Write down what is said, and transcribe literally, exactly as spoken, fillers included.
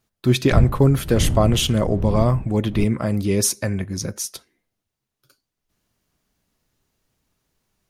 Durch die Ankunft der spanischen Eroberer wurde dem ein jähes Ende gesetzt.